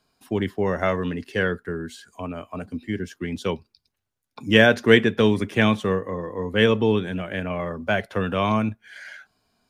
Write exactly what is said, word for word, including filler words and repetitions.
forty-four, however many characters on a on a computer screen. So yeah, it's great that those accounts are, are, are available and are, and are back turned on.